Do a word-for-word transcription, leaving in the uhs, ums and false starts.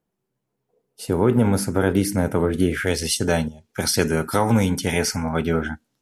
Сегодня мы собрались на это важнейшее заседание, преследуя кровные интересы молодежи.